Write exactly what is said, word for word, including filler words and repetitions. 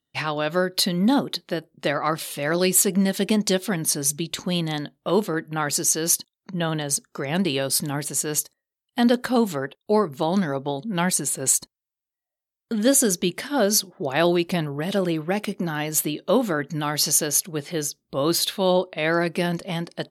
however, to note that there are fairly significant differences between an overt narcissist, known as grandiose narcissist, and a covert or vulnerable narcissist. This is because, while we can readily recognize the overt narcissist with his boastful, arrogant, and